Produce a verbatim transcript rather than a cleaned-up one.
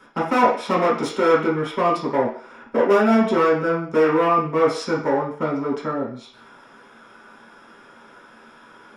I felt somewhat disturbed and responsible, but when I joined them, they were on most simple and friendly terms.